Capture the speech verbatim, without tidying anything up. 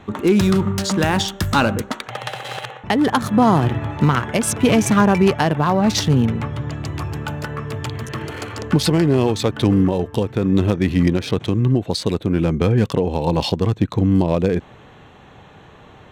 إيه يو سلاش عربي. الأخبار مع إس بي إس عربي أربعة وعشرين. مستمعينا أسعدتم أوقاتا. هذه نشرة مفصلة للأنباء يقرأها على حضراتكم علاء